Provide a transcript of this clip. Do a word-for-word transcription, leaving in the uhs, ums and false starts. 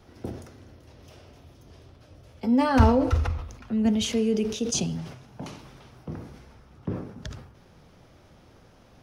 And now I'm gonna show you the kitchen.